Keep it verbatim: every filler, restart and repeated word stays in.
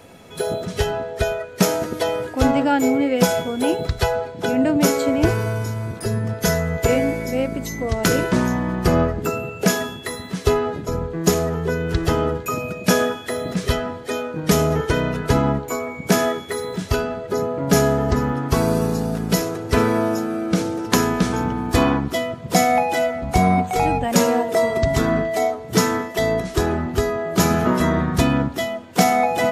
కొద్దిగా నూనె వేసుకొని ఎండుమిర్చిని వే వేపించుకోవాలి.